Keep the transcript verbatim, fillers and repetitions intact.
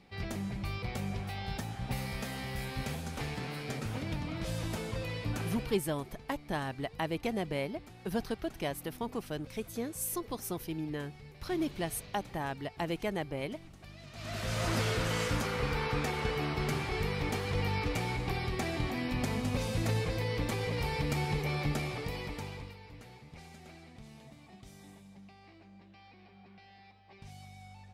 Vous présente À table avec Annabelle, votre podcast francophone chrétien cent pour cent féminin. Prenez place à table avec Annabelle.